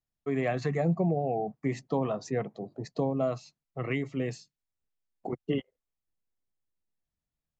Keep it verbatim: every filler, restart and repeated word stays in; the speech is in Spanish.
Lo ideal serían como pistolas, ¿cierto? Pistolas, rifles, cuchillos.